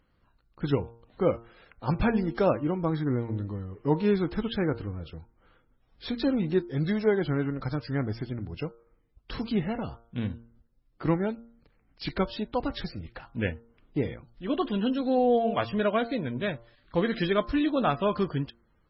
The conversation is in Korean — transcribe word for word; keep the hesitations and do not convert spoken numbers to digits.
그죠? 그러니까 안 팔리니까 이런 방식을 내놓는 거예요. 여기에서 태도 차이가 드러나죠. 실제로 이게 엔드 유저에게 전해주는 가장 중요한 메시지는 뭐죠? 투기해라. 음. 그러면 집값이 떠받쳐지니까. 네. 예요. 이것도 돈 천 주공 마심이라고 할 수 있는데 거기서 규제가 풀리고 나서 그 근처